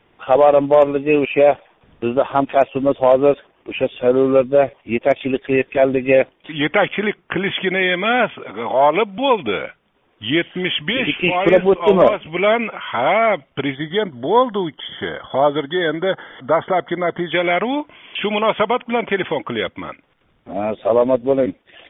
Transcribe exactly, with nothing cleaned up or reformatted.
xabarim borligi, o'sha bizning hamkasbimiz hozir o'sha saylovlarda yetakchilik qilayotganligi. Yetakchilik qilishgina emas, g'olib bo'ldi. yetmish besh foiz ovoz bilan ha, prezident bo'ldi u kishi. Hozirgi endi dastlabki natijalari u. Shu munosabat bilan telefon qilyapman. Ha, salomat bo'ling.